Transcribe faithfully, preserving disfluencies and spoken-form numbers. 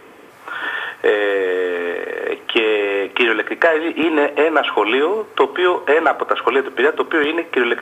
Ε, και κυριολεκτικά είναι ένα σχολείο, το οποίο, ένα από τα σχολεία του Πειραιά, το οποίο είναι κυριολεκτικά